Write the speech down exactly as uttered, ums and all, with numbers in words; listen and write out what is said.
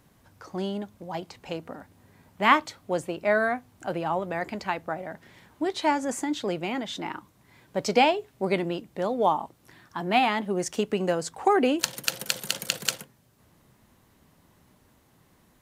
clean white paper. That was the era of the All-American typewriter, which has essentially vanished now. But today, we're going to meet Bill Wall, a man who is keeping those QWERTY